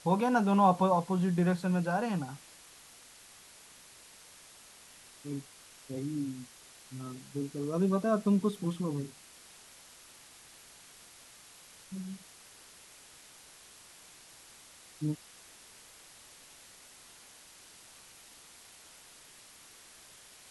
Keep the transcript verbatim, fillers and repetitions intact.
हो गया ना, दोनों अपोजिट डायरेक्शन में जा रहे हैं ना। हम्म, सही। हाँ बिल्कुल, अभी बताओ, तुम कुछ पूछ लो भाई। हम्म,